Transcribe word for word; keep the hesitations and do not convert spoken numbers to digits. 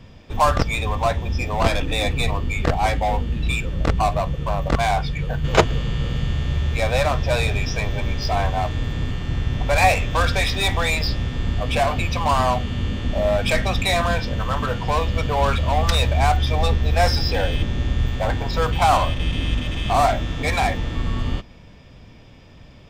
parts of you that would likely see the light of day again would be your eyeballs and teeth that pop out the front of the mask. Yeah, they don't tell you these things when you sign up. But hey, First Station of the Breeze, I'll chat with you tomorrow. Uh, check those cameras, and remember to close the doors only if absolutely necessary. Gotta conserve power. Alright, good night.